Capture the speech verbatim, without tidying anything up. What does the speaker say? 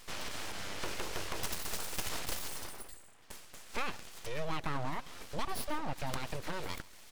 Hey, you like our work? Let us know if you like and comment.